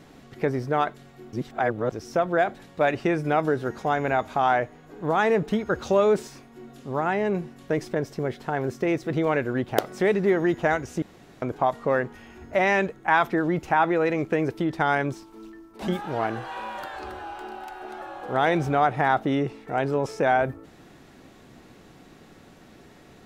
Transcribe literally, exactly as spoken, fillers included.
because he's not, I was a sub rep, but his numbers were climbing up high. Ryan and Pete were close. Ryan, I think, spends too much time in the States, but he wanted to recount. So we had to do a recount to see on the popcorn. And after retabulating things a few times, Pete won. Ryan's not happy. Ryan's a little sad.